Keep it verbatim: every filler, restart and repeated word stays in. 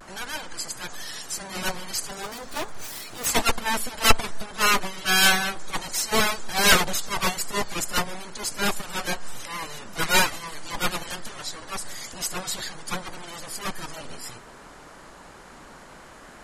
nada, lo que se está señalando en este momento, y se va a producir la apertura de la conexión a Euskadi Este, que hasta el momento está cerrada eh, para eh, llevar adelante las obras y estamos ejecutando, como les decía, cada inicio.